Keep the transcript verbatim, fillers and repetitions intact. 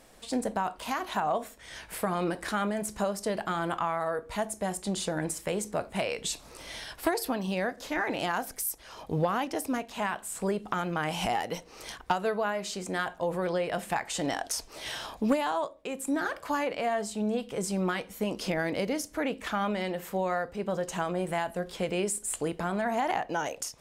Questions about cat health from comments posted on our Pets Best Insurance Facebook page. First one here, Karen asks, why does my cat sleep on my head? Otherwise, she's not overly affectionate. Well, it's not quite as unique as you might think, Karen. It is pretty common for people to tell me that their kitties sleep on their head at night.